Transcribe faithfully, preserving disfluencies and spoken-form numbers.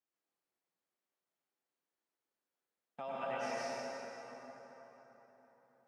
How nice.